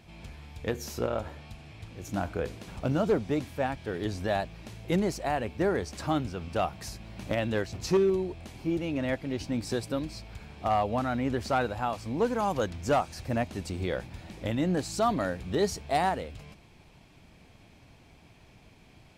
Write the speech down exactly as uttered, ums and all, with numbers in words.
it's, uh, it's not good. Another big factor is that in this attic there is tons of ducts, and there's two heating and air conditioning systems, uh, one on either side of the house. And look at all the ducts connected to here. And in the summer, this attic